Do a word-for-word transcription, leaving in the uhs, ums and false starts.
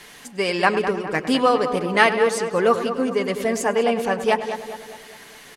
del ámbito educativo, veterinario, psicológico y de defensa de la infancia.